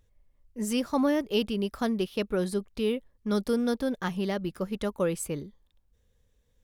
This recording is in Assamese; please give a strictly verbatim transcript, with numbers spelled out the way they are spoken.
যি সময়ত এই তিনিখন দেশে প্ৰযুক্তিৰ নতুন নতুন আহিলা বিকশিত কৰিছিল